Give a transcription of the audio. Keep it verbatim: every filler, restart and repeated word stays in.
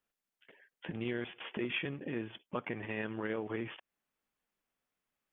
The nearest station is Buckenham railway station.